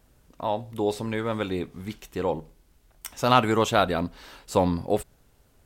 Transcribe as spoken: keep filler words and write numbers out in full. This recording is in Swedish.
ja, då som nu en väldigt viktig roll. Sen hade vi då kedjan som